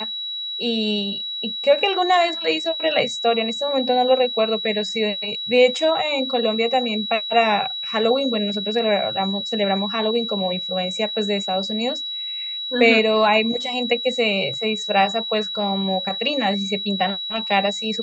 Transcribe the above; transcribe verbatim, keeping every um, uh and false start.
y, y creo que alguna vez leí sobre la historia, en este momento no lo recuerdo, pero sí, de, de hecho en Colombia también para Halloween, bueno, nosotros celebramos, celebramos Halloween como influencia pues de Estados Unidos, Ajá. pero hay mucha gente que se, se disfraza pues como Catrinas y se pintan la cara así